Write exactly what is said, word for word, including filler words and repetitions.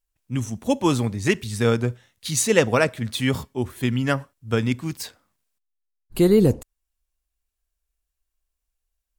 Nous vous proposons des épisodes qui célèbrent la culture au féminin. Bonne écoute. Quelle est la